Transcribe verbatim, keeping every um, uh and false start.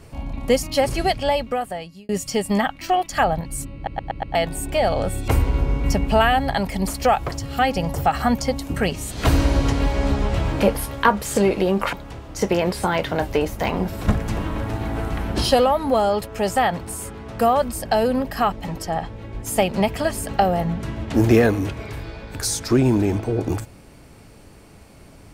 This Jesuit lay brother used his natural talents and skills to plan and construct hidings for hunted priests. It's absolutely incredible to be inside one of these things. Shalom World presents God's own carpenter, Saint Nicholas Owen. In the end, extremely important